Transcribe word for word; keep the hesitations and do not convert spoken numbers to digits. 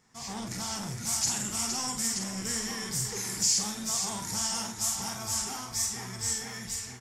آخر کربلا میبری، انشالله آخر کربلا میبری.